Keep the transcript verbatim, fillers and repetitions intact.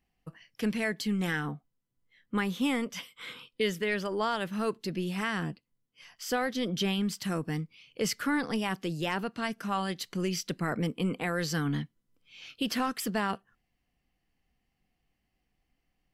compared to now. My hint is there's a lot of hope to be had. Sergeant James Tobin is currently at the Yavapai College Police Department in Arizona. He talks about